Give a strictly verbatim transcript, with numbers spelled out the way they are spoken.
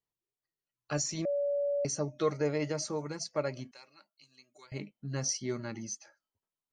Asimismo, es autor de bellas obras para guitarra en lenguaje nacionalista.